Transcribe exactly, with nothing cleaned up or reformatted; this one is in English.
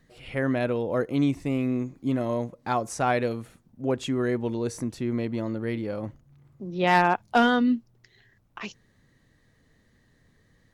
hair metal or anything, you know, outside of what you were able to listen to maybe on the radio? Yeah. Um, I,